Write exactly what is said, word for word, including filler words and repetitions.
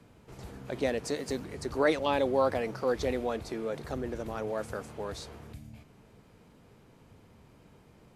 Again, it's a, it's a, it's a great line of work. I'd encourage anyone to, uh, to come into the mine warfare force.